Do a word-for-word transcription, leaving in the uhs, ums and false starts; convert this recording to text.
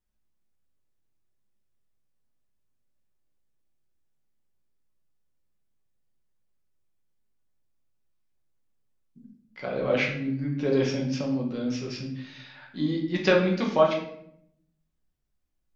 Cara, eu acho muito interessante essa mudança, assim. E, e tu é muito forte.